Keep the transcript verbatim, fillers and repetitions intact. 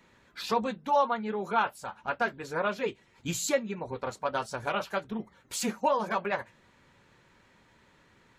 Чтобы дома не ругаться, а так без гаражей. И семьи могут распадаться. Гараж как друг. Психолога, бля.